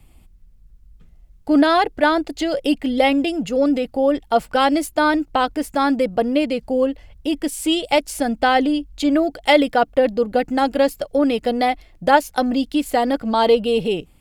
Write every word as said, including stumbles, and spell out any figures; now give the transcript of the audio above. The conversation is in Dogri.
कुनार प्रांत च इक लैंडिंग जोन दे कोल अफगानिस्तान पाकिस्तान दे बन्ने दे कोल इक सी. ऐच्च. संताली चिनूक हेलीकाप्टर दुर्घटनाग्रस्त होने कन्नै दस अमरीकी सैनक मारे गे हे।